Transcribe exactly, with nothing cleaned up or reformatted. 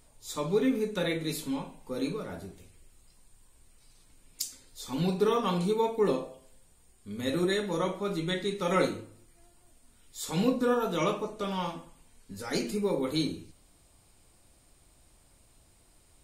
सबुरी भितरे ग्रीष्म करिब राजुती। समुद्र लंघिब कूल मेरुरे बरफ जीवेटी तरली। समुद्रर जलपतन जाइथिबो बढ़ी।